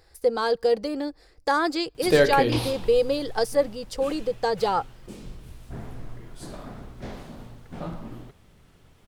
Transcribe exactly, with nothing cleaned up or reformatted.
इस्तेमाल करदे न तां जे इस चाल्ली दे बेमेल असर गी छोड़ी दित्ता जा।